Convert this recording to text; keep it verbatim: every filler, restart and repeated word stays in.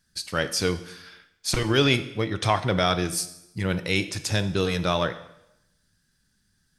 right? So, so really what you're talking about is, you know, an eight to ten billion dollar